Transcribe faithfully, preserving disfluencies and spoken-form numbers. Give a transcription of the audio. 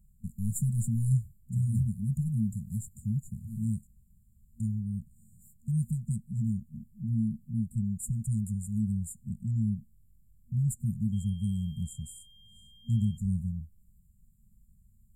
also as well, you know, we're talking about this culture, right? Uh, and I think that, you know, we, we can sometimes as leaders, you know, most great leaders are very ambitious and they're driven.